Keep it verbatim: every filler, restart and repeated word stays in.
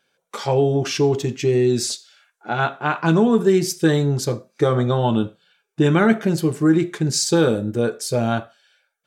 coal shortages, uh, and all of these things are going on. And the Americans were really concerned that uh,